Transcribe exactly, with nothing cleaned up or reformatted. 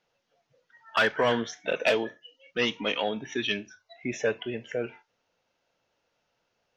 I promised that I would make my own decisions, he said to himself.